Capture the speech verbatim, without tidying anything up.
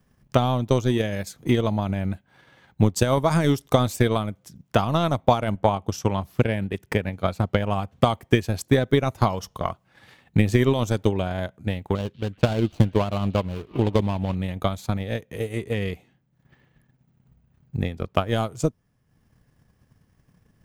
Tämä on tosi jees, ilmanen. Mutta se on vähän just kans sillä että tämä on aina parempaa, kun sulla on friendit, kenen kanssa pelaat taktisesti ja pidät hauskaa. Niin silloin se tulee, niin kun et, et sä yksin tuo randomi ulkomaan monien kanssa, niin ei. ei, ei. Niin tota, ja sä